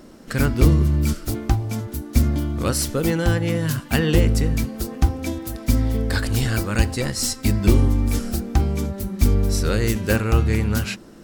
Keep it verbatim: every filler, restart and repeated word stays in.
Крадут воспоминания о лете, как не обратясь идут своей дорогой наш.